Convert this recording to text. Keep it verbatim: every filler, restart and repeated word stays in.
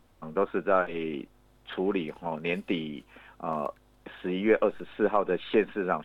都是在处理、哦、年底呃十一月二十四号的县市长